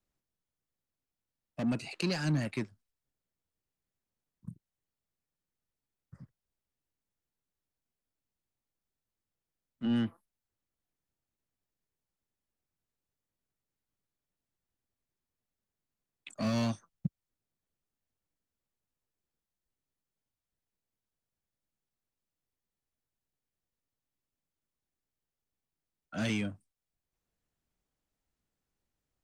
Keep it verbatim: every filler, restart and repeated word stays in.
طب ما تحكي لي عنها كده. امم. اه. ايوه.